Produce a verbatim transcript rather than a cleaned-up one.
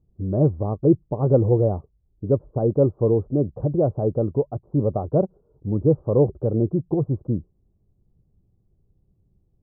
میں واقعی پاگل ہو گیا جب سائیکل فروش نے گھٹیا سائیکل کو اچھی بتا کر مجھے فروخت کرنے کی کوشش کی۔